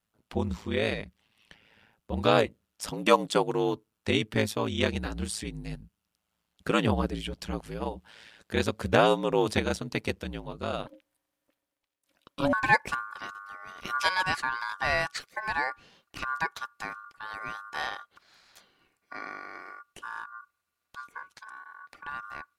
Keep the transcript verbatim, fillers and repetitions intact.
본 후에 뭔가 성경적으로 대입해서 이야기 나눌 수 있는 그런 영화들이 좋더라고요. 그래서 그 다음으로 제가 선택했던 영화가 인브루큰이라는 앤젤리나 졸리의 작품으로 감독했던 영화인데 어, 그 미국 뭐라 했나요?